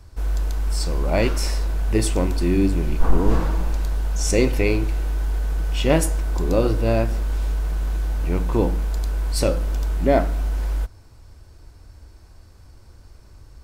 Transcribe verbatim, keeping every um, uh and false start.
So right, this one too is really cool. Same thing, just close that, you're cool. So now